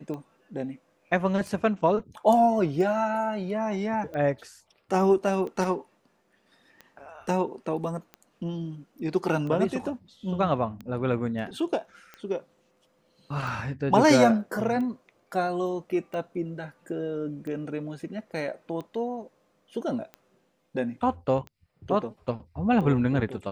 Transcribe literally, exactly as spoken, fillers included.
itu Dani? Avenged Sevenfold. Oh iya iya iya. X. Tahu tahu tahu. Tahu tahu banget. Hmm, itu keren Tapi banget suka, itu. Suka nggak bang lagu-lagunya? Suka suka. Wah itu malah juga... yang keren kalau kita pindah ke genre musiknya kayak Toto, suka nggak Dani? Toto. Toto. Toto. Oh malah Toto. Belum dengar itu Toto.